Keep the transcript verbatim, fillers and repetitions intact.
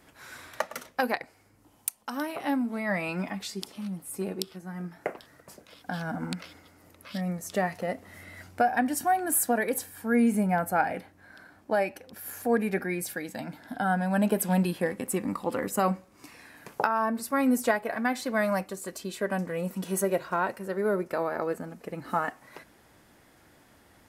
Okay, I am wearing, actually you can't even see it because I'm um, wearing this jacket, but I'm just wearing this sweater. It's freezing outside, like forty degrees freezing, um, and when it gets windy here it gets even colder. So uh, I'm just wearing this jacket. I'm actually wearing like just a t-shirt underneath in case I get hot, because everywhere we go I always end up getting hot.